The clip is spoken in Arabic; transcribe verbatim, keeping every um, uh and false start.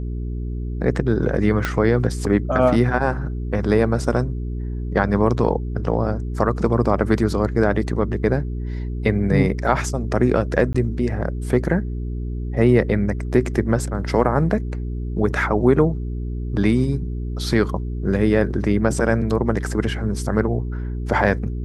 الحاجات القديمة شوية بس بيبقى اه. فيها اللي هي مثلا، يعني برضو اللي هو اتفرجت برضو على فيديو صغير كده على اليوتيوب قبل كده، إن مم. أحسن طريقة تقدم بيها فكرة هي إنك تكتب مثلا شعور عندك وتحوله لصيغة اللي هي اللي مثلا نورمال اكسبريشن بنستعمله في حياتنا.